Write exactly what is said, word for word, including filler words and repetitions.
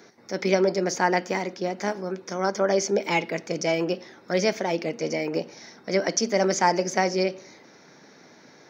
तो फिर हमने जो मसाला तैयार किया था वो हम थोड़ा थोड़ा इसमें ऐड करते जाएंगे और इसे फ्राई करते जाएंगे। और जब अच्छी तरह मसाले के साथ ये